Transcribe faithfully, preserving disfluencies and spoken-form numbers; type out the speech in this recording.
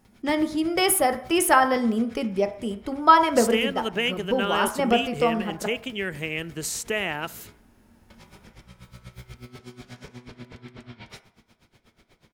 ನನ್ನ ಹಿಂದೆ ಸರ್ತಿ ಸಾಲಲ್ಲಿ ನಿಂತಿದ್ದ ವ್ಯಕ್ತಿ ತುಂಬಾನೇ ಬೆವರಿದ್ದ. ವಾಸನೆ ಬರ್ತಿತ್ತು ಅವನ ಹತ್ರ.